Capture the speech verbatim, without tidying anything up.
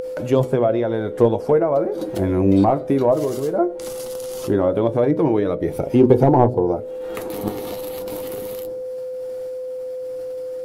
Yo cebaría el electrodo fuera, ¿vale? En un mártir o algo que tuviera. Mira, lo tengo cebadito, me voy a la pieza. Y empezamos a soldar.